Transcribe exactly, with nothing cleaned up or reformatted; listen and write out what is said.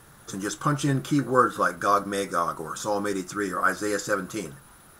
and just punch in keywords like Gog Magog or Psalm eighty-three or Isaiah seventeen.